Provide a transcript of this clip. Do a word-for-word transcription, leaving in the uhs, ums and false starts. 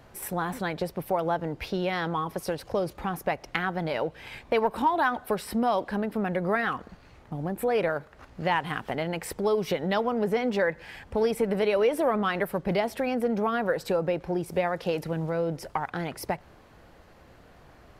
Last night, just before eleven p m, officers closed Prospect Avenue. They were called out for smoke coming from underground. Moments later, that happened, an explosion. No one was injured. Police say the video is a reminder for pedestrians and drivers to obey police barricades when roads are unexpected.